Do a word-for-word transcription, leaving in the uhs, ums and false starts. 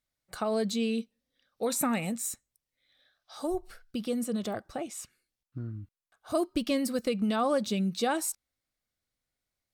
psychology, or science, hope begins in a dark place. Hmm. Hope begins with acknowledging just